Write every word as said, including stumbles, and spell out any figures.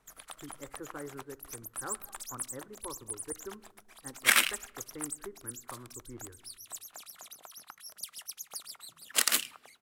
He exercises it himself on every possible victim and expects the same treatment from his superiors.